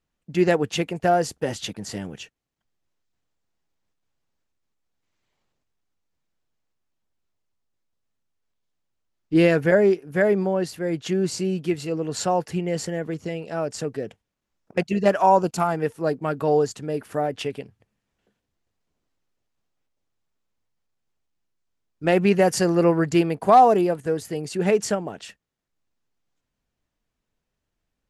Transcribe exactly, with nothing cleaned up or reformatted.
Do that with chicken thighs. Best chicken sandwich. Yeah, very, very moist, very juicy, gives you a little saltiness and everything. Oh, it's so good. I do that all the time if like my goal is to make fried chicken. Maybe that's a little redeeming quality of those things you hate so much.